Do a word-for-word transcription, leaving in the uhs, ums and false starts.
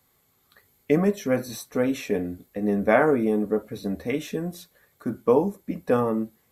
Image registration and invariant representations could both be done